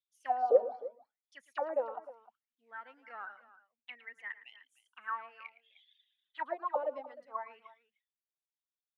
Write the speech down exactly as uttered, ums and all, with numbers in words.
So, to start off, letting go and resentments. I have written a lot of inventory